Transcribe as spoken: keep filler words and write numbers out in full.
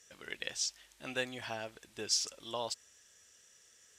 whatever it is. And then you have this last